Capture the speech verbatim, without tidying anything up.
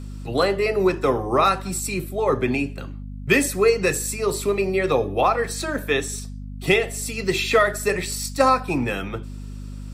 blend in with the rocky sea floor beneath them. This way, the seals swimming near the water surface can't see the sharks that are stalking them